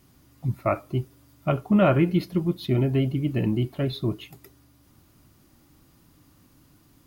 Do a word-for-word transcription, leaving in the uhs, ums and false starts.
Infatti, alcuna ridistribuzione dei dividendi tra i soci.